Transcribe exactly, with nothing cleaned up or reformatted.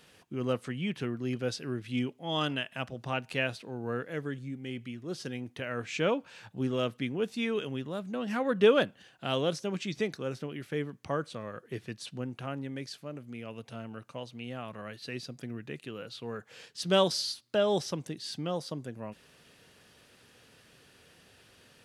We would love for you to leave us a review on Apple Podcasts or wherever you may be listening to our show. We love being with you, and we love knowing how we're doing. Uh, let us know what you think. Let us know what your favorite parts are. If it's when Tanya makes fun of me all the time or calls me out or I say something ridiculous or smell, spell something, smell something wrong.